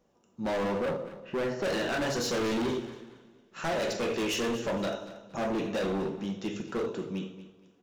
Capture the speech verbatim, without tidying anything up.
Moreover, he has set an unnecessarily high expectation from the public that would be difficult to meet.